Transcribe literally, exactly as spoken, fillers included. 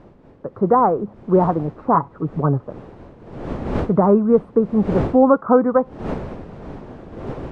But today, we are having a chat with one of them. Today, we are speaking to the former co-director